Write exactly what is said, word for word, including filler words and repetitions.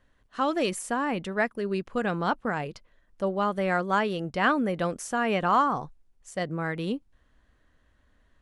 How they sigh directly we put 'em upright, though while they are lying down they don't sigh at all," said Marty.